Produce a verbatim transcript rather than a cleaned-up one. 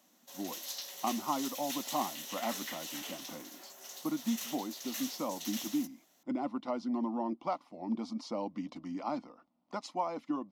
Voice. I'm hired all the time for advertising campaigns. But a deep voice doesn't sell B two B. And advertising on the wrong platform doesn't sell B two B either. That's why if you're a